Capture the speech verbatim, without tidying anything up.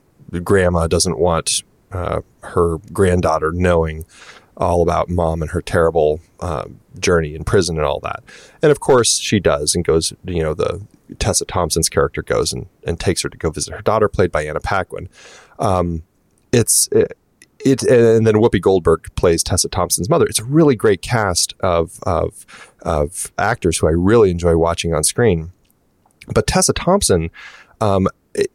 grandma doesn't want uh, her granddaughter knowing all about mom and her terrible uh, journey in prison and all that. And of course she does, and goes, you know, the Tessa Thompson's character goes and, and takes her to go visit her daughter, played by Anna Paquin. Um, it's it, it, and then Whoopi Goldberg plays Tessa Thompson's mother. It's a really great cast of of of actors who I really enjoy watching on screen. But Tessa Thompson, um, it,